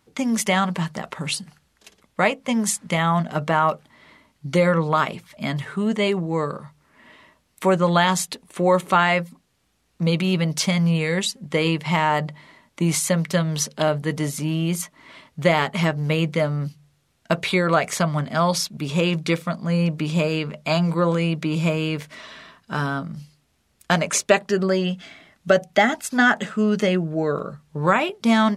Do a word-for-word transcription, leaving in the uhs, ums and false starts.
things down about that person. Write things down about their life and who they were. For the last four or five, maybe even ten years, they've had these symptoms of the disease that have made them appear like someone else, behave differently, behave angrily, behave um, unexpectedly. But that's not who they were. Write down